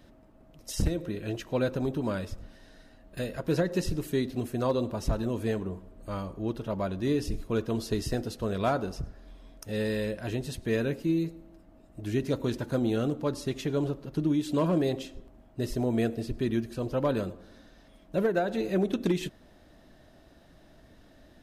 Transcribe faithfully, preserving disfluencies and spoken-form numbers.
sempre a gente coleta muito mais. É, apesar de ter sido feito no final do ano passado, em novembro, ah, outro trabalho desse, que coletamos seiscentas toneladas, é, a gente espera que, do jeito que a coisa está caminhando, pode ser que chegamos a, a tudo isso novamente, nesse momento, nesse período que estamos trabalhando. Na verdade, é muito triste.